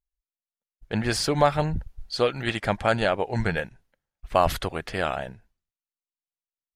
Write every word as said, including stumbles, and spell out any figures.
Wenn wir es so machen, sollten wir die Kampagne aber umbenennen, warf Dorothea ein.